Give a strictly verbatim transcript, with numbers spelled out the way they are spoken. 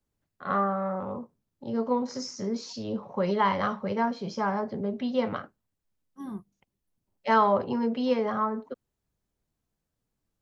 啊、一个公司实习回来，然后回到学校要准备毕业嘛，嗯要因为毕业然后